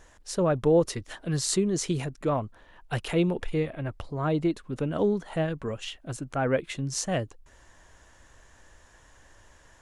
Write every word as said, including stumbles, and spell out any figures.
So I bought it, and as soon as he had gone, I came up here and applied it with an old hairbrush as the directions said.